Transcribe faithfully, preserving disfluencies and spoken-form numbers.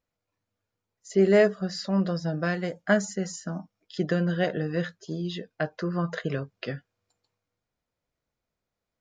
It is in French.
Ses lèvres sont dans un balai incessant qui donnerait le vertige à tout ventriloque.